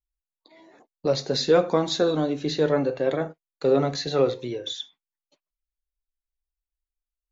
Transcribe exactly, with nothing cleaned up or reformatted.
L'estació consta d'un edifici arran de terra que dóna accés a les vies.